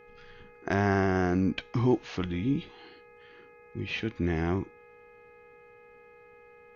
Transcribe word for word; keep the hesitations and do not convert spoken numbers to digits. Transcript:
and hopefully we should now